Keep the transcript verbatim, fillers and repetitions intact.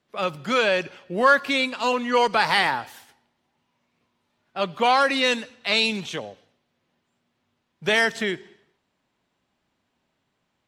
of good working on your behalf. A guardian angel there to